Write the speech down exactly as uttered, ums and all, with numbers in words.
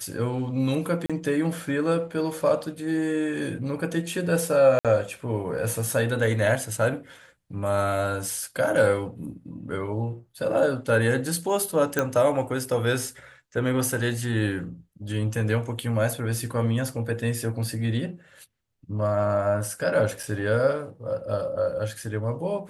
eu nunca pintei um freela pelo fato de nunca ter tido essa, tipo, essa saída da inércia, sabe? Mas, cara, eu, eu, sei lá, eu estaria disposto a tentar uma coisa, talvez também gostaria de, de entender um pouquinho mais para ver se com as minhas competências eu conseguiria. Mas, cara, acho que seria, a- a- a- acho que seria uma boa